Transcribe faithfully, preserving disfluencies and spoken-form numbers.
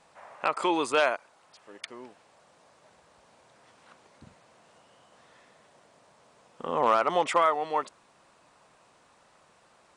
How cool is that? It's pretty cool. Alright, I'm going to try it one more time.